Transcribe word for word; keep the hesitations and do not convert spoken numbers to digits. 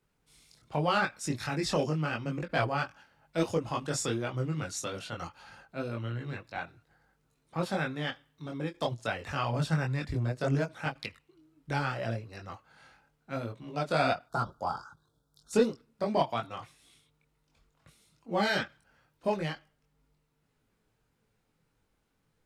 เพราะว่าสินค้าที่โชว์ขึ้นมามันไม่ได้แปลว่าเออคนพร้อมจะซื้อมันไม่เหมือนเซิร์ชเนาะเออมันไม่เหมือนกันเพราะฉะนั้นเนี่ยมันไม่ได้ตรงใจเท่าเพราะฉะนั้นเนี่ยถึงแม้จะเลือกทาร์เก็ตได้อะไรอย่างเงี้ยเนาะเออมันก็จะต่ำกว่าซึ่งต้องบอกก่อนเนาะว่าพวกเนี้ย